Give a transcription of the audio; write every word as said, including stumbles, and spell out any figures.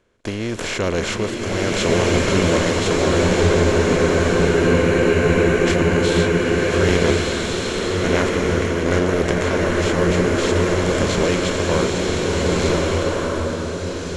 The youth shot a swift glance along the blue lines of the Choice, Freeman, and afterward he remembered that the color sergeant stood with his legs apart.